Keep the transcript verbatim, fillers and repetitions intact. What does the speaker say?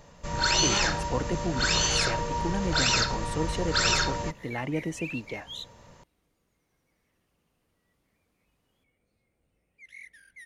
El transporte público se articula mediante el Consorcio de Transportes del Área de Sevilla.